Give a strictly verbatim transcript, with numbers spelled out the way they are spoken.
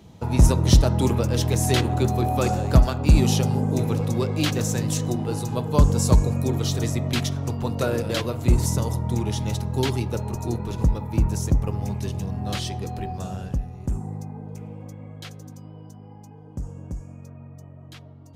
A visão que está turva a esquecer o que foi feito. Calma aí, eu chamo Uber, tua ida sem desculpas. Uma volta só com curvas, três e picos no ponteiro. Ela vive, são rupturas nesta corrida por culpas. Numa vida sem permutas, nenhum de nós chega primeiro.